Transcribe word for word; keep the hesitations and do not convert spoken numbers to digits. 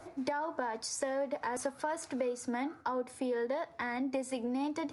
Daubach served as a first baseman, outfielder, and designated